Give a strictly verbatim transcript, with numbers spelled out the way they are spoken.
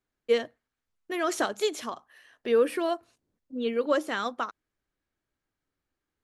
些那种小技巧，比如说你如果想要把